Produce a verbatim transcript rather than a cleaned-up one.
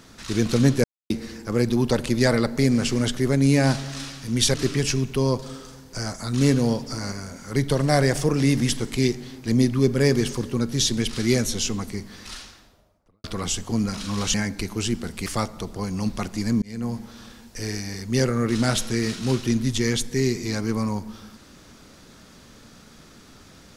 Eventualmente avrei dovuto archiviare la penna su una scrivania e mi sarebbe piaciuto eh, almeno eh, ritornare a Forlì, visto che le mie due brevi e sfortunatissime esperienze, insomma, che tra l'altro la seconda non la so neanche così perché fatto poi non partì nemmeno, eh, mi erano rimaste molto indigeste e avevano